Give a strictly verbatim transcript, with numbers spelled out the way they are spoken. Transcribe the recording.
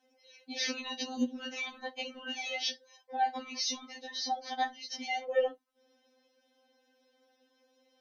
Il y a eu le développement de la technologie pour la connexion des deux centres industriels.